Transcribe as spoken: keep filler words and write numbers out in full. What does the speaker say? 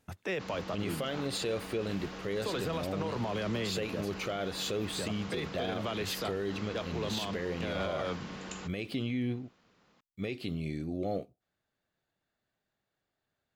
T-paita. When you find yourself feeling depressed, se oli sellaista normaalia meininkiä. Satan will try to sow seeds of doubt, discouragement, and despair in your heart, making you, making you want